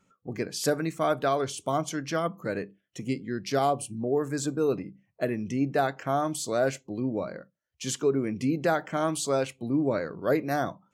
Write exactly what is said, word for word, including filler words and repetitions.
will get a seventy-five dollars sponsored job credit to get your jobs more visibility at Indeed.com slash Blue Wire. Just go to Indeed.com slash Blue Wire right now